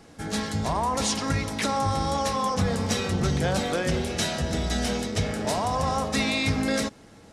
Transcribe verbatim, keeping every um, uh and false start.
On a streetcar in the cafe.